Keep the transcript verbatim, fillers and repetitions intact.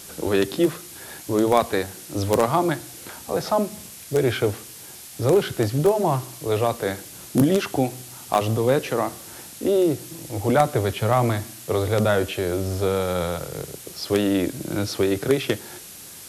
вояків, воювати з ворогами, але сам вирішив залишитись вдома, лежати у ліжку аж до вечора і гуляти вечорами, розглядаючи з своєї, своєї криші